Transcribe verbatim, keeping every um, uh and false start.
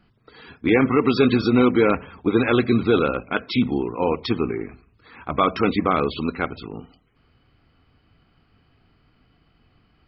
The Emperor presented Zenobia with an elegant villa at Tibur, or Tivoli, about twenty miles from the capital.